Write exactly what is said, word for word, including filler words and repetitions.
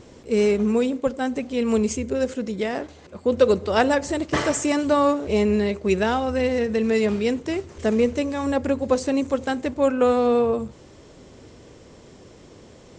Es muy importante que el municipio de Frutillar, junto con todas las acciones que está haciendo en el cuidado de, del medio ambiente, también tenga una preocupación importante por los